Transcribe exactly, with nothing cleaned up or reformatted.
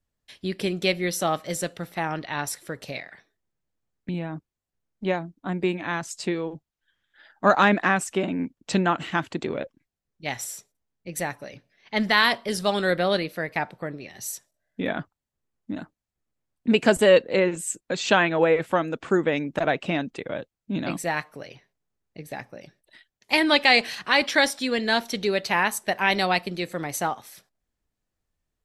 you can give yourself is a profound ask for care. Yeah. Yeah. I'm being asked to, or I'm asking to not have to do it. Yes, exactly. And that is vulnerability for a Capricorn Venus. Yeah. Yeah. Because it is shying away from the proving that I can't do it, you know? Exactly. Exactly. And like, I, I trust you enough to do a task that I know I can do for myself.